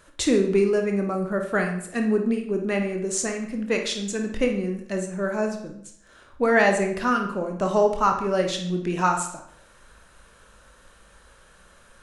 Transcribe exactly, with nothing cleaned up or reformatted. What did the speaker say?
to be living among her friends and would meet with many of the same convictions and opinions as her husband's, whereas in Concord the whole population would be hostile.